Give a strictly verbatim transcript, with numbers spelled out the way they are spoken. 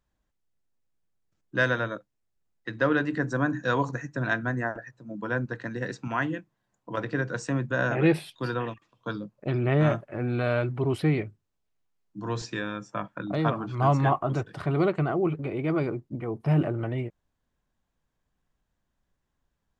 لا لا لا لا، الدولة دي كانت زمان آه، واخدة حتة من ألمانيا على حتة من بولندا، كان ليها اسم معين، وبعد كده اتقسمت بقى بقت كل عرفت. دولة مستقلة. اللي هي اه ال- البروسية. بروسيا صح، الحرب ايوه، ما الفرنسية ما ده البروسية. خلي بالك، انا اول ج- اجابه جاوبتها الالمانيه.